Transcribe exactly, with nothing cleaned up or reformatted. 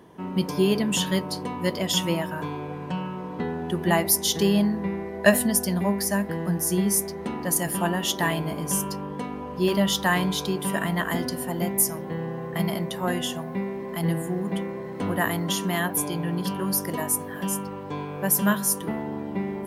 Mit jedem Schritt wird er schwerer. Du bleibst stehen, öffnest den Rucksack und siehst, dass er voller Steine ist. Jeder Stein steht für eine alte Verletzung, eine Enttäuschung, eine Wut oder einen Schmerz, den du nicht losgelassen hast. Was machst du?